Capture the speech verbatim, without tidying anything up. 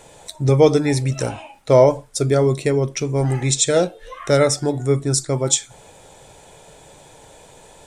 Dowody niezbite. To, co Biały Kieł odczuwał w mgliście, teraz mógł wywnioskować